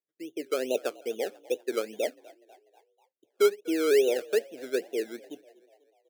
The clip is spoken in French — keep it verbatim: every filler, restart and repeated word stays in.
si c'était un appartement, parce que lambda, sauf que, en fait, il devait être le type